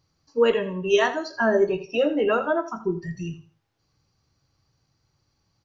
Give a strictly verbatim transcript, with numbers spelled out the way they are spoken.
fueron enviados a la dirección del órgano facultativo.